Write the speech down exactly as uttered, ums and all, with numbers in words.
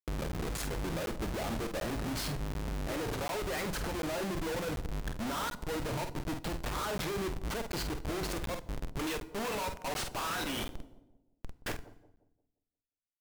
Jetzt für die Leute, die Anbieter einwissen. Eine Frau, die eins Komma neun Millionen Nachfolger hat und die total schöne Fotos gepostet hat von ihrem Urlaub auf Bali.